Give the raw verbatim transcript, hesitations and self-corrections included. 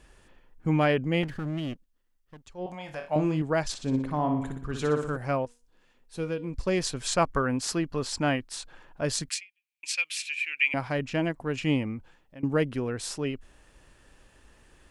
whom I had made her meet, had told me that only rest and calm could preserve her health, so that in place of supper and sleepless nights, I succeeded in substituting a hygienic regime and regular sleep.